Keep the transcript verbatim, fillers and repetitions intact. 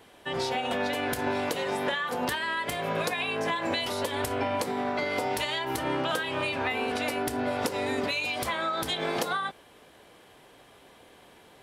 Changing is that man of great ambition, deaf and blindly raging to be held in one.